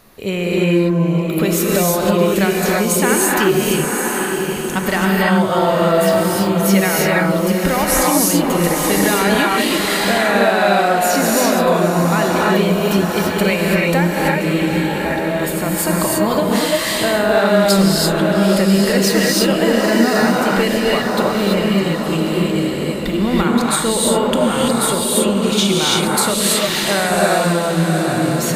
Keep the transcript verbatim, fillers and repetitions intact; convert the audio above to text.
E questo i ritratti dei santi avranno uh, inizierà il prossimo ventitré febbraio, uh, si svolgono alle venti e trenta, abbastanza comodo, uh, sono un'unità di ingresso libero e andranno avanti per quattro anni, quindi primo marzo, otto marzo, quindici marzo. Uh,